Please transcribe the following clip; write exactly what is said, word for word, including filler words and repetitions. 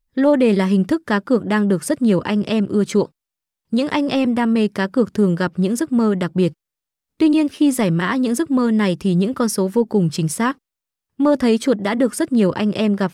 Lô đề là hình thức cá cược đang được rất nhiều anh em ưa chuộng. Những anh em đam mê cá cược thường gặp những giấc mơ đặc biệt. Tuy nhiên khi giải mã những giấc mơ này thì những con số vô cùng chính xác. Mơ thấy chuột đã được rất nhiều anh em gặp